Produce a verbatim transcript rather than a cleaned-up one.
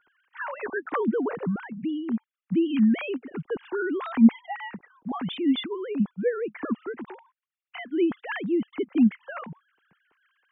However cold the weather might be, the inmate of the fur-lined hut was usually very comfortable. At least I used to think so.